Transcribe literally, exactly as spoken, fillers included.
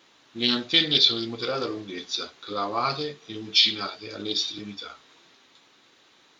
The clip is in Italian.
Le antenne sono di moderata lunghezza, clavate e uncinate alle estremità.